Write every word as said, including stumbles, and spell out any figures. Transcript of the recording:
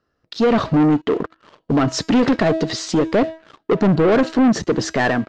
noukeurig monitor om aanspreeklikheid te verseker, openbare fondse te beskerm